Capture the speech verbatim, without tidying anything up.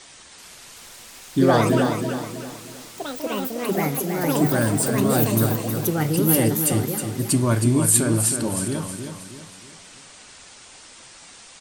Immagina, tu pensi, immagina, tu metti e ti guardi l'inizio della storia.